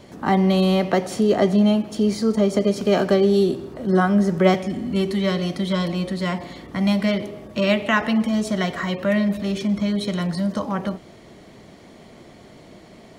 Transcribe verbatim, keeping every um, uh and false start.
અને પછી હજીને એક ચીજ શું થઈ શકે છે કે અગર એ લંગ્સ બ્રેથ લેતું જાય લેતું જાય લેતું જાય અને અગર એર ટ્રાપિંગ થાય છે લાઈક હાઇપર ઇન્ફ્લેશન થયું છે લંગ્સનું તો ઓટો